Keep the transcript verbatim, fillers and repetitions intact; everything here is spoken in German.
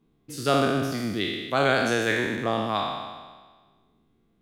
zusammen mit uns diesen Weg, weil wir einen sehr, sehr guten Plan haben.